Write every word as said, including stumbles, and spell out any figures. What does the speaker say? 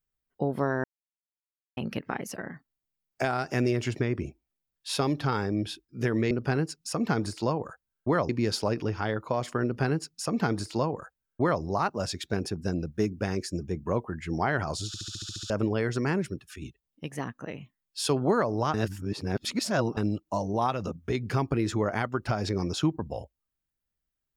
over bank advisor. Uh, and the answer is maybe. Sometimes there may be independence. Sometimes it's lower. We're maybe a slightly higher cost for independence. Sometimes it's lower. We're a lot less expensive than the big banks and the big brokerage and wirehouses. Seven layers of management to feed. Exactly. So we're a lot of this now. And a lot of the big companies who are advertising on the Super Bowl